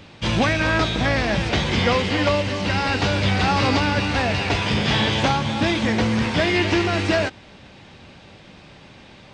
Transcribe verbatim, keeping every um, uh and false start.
When I pass, go through those skies out of my path, and stop thinking, thinking to myself.